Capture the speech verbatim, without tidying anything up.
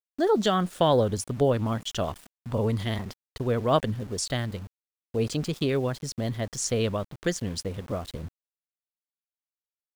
Little John followed as the boy marched off, bow in hand, to where Robin Hood was standing, waiting to hear what his men had to say about the prisoners they had brought in.